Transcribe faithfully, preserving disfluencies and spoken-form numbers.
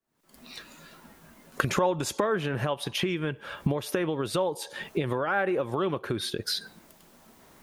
Controlled dispersion helps achieving more stable results in variety of room acoustics.